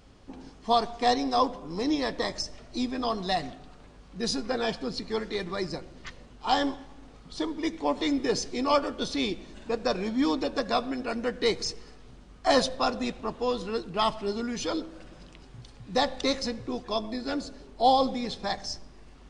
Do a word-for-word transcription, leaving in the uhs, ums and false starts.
for carrying out many attacks even on land. This is the National Security Advisor. I am simply quoting this in order to see that the review that the government undertakes as per the proposed draft resolution, that takes into cognizance all these facts.